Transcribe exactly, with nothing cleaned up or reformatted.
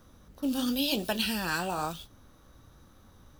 คุณพอไม่เห็นปัญหาเหรอ